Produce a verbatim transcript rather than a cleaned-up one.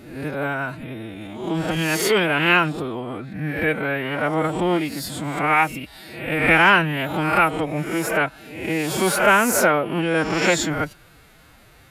era una generazione d'amianto per i lavoratori che si sono trovati per anni a contatto con questa sostanza. Il processo